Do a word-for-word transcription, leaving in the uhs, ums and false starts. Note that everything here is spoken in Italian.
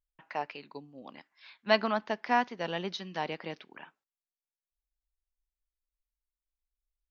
che il gommone vengono attaccati dalla leggendaria creatura.